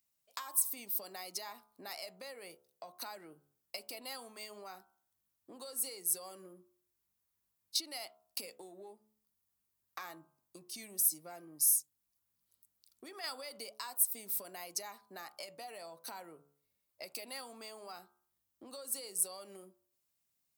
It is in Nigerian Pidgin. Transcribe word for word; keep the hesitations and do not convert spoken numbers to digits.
art film for Naija na Ebere Okaru, Ekene Umenwa, Ngozi Ezeonu, Chineke Owo, and Nkiru Silvanus. Women wey dey act film for Naija na Ebere Okaru, Ekene Umenwa, Ngozi Ezeonu,